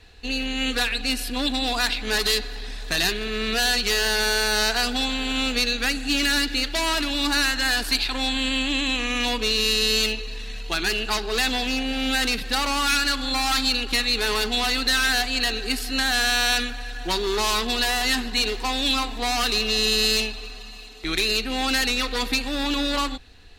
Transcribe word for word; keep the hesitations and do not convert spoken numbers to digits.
من بعد اسمه أحمد فلما جاءهم بالبينات قالوا هذا سحر مبين ومن أظلم ممن افترى على الله الكذب وهو يدعى إلى الإسلام والله لا يهدي القوم الظالمين يريدون ليطفئوا نور الله